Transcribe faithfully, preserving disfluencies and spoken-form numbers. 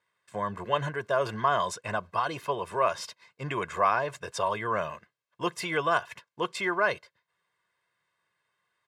formed one hundred thousand miles and a body full of rust into a drive that's all your own. Look to your left. Look to your right.